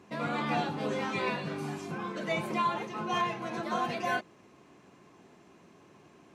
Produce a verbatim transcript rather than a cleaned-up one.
But they started to fight when the money got